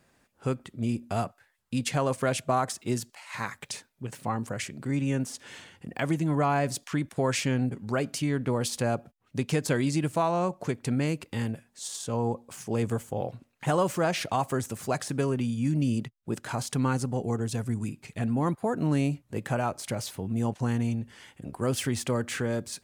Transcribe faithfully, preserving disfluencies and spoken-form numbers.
hooked me up. Each HelloFresh box is packed with farm fresh ingredients, and everything arrives pre-portioned right to your doorstep. The kits are easy to follow, quick to make, and so flavorful. HelloFresh offers the flexibility you need with customizable orders every week. And more importantly, they cut out stressful meal planning and grocery store trips.